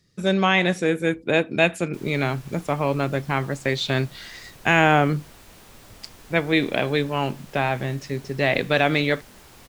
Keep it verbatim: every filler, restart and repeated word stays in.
And minuses, it, that that's a you know that's a whole nother conversation um, that we uh, we won't dive into today. But I mean, your